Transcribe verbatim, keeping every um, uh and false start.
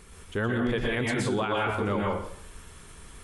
Jeremy Pitt answered the laugh with a no.